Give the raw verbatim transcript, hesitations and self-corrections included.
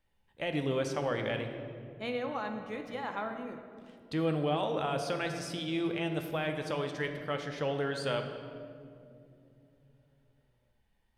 Eddie Lewis, how are you, Eddie? Hey, Neil, I'm good, yeah, how are you? Doing well, uh, so nice to see you and the flag that's always draped across your shoulders. Uh,